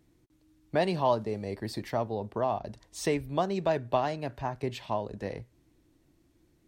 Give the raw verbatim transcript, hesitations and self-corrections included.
Many holidaymakers who travel abroad save money by buying a package holiday.